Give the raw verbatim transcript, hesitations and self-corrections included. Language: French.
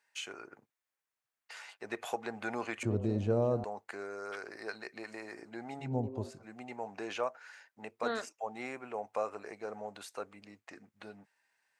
Je il y a des problèmes de nourriture, Déjà, donc heu, il y a les les les le minimum minimum possi le minimum déjà n'est pas Mmh. disponible. On parle également de stabilité de